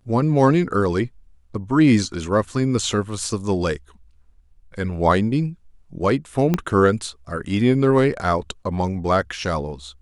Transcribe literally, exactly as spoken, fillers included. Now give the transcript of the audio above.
One morning early, a breeze is ruffling the surface of the lake, and winding, white-foamed currents are eating their way out among black shallows.